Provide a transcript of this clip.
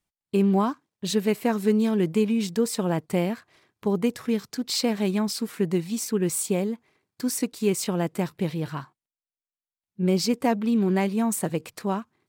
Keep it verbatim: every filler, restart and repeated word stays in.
Et moi, je vais faire venir le déluge d'eau sur la terre, pour détruire toute chair ayant souffle de vie sous le ciel, tout ce qui est sur la terre périra. Mais j'établis mon alliance avec toi,